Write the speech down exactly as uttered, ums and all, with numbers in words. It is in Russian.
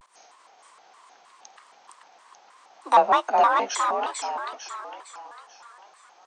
Давай, давай, давай.